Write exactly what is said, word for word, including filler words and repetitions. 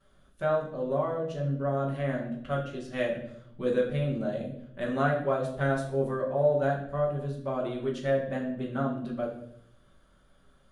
felt a large and broad hand touch his head where the pain lay, and likewise pass over all that part of his body which had been benumbed, but